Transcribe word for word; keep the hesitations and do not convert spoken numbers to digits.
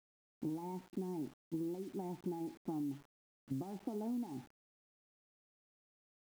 last night, late last night from Barcelona.